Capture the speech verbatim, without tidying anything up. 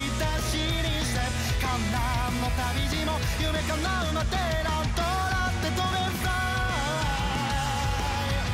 夢叶うまでなんとだって飛べフライ